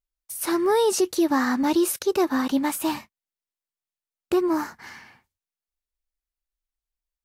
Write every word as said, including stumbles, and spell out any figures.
寒い時期はあまり好きではありません。でも、